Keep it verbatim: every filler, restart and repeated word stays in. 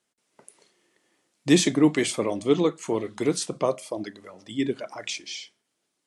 Dizze groep is ferantwurdlik foar it grutste part fan de geweldige aksjes.